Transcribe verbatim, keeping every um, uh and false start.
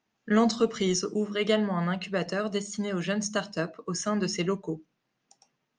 L'entreprise ouvre également un incubateur destiné aux jeunes start-up au sein de ses locaux.